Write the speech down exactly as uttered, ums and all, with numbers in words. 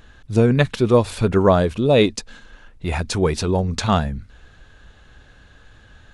Though Nekhludoff had arrived late, he had to wait a long time.